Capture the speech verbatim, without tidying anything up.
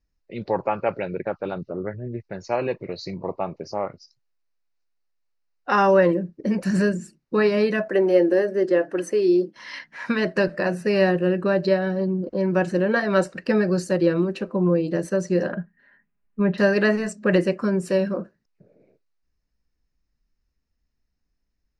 Importante aprender catalán, tal vez no indispensable, pero sí importante, ¿sabes? Ah, bueno, entonces voy a ir aprendiendo desde ya por si me toca estudiar algo allá en, en Barcelona, además porque me gustaría mucho como ir a esa ciudad. Muchas gracias por ese consejo.